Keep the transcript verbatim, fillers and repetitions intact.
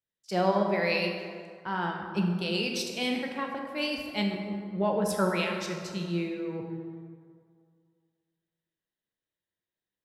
still very um, engaged in her Catholic faith? And what was her reaction to you